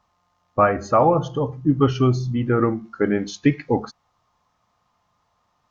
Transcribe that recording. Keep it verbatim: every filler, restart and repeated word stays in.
Bei Sauerstoffüberschuss wiederum können Stickoxide